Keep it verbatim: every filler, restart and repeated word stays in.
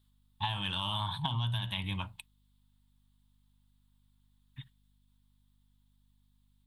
حاول اه عامة هتعجبك.